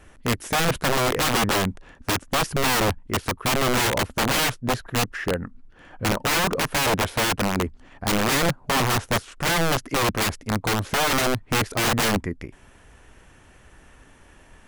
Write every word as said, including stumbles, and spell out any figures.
It seems to me evident that this man is a criminal of the worst description, an old offender certainly, and one who has the strongest interest in concealing his identity.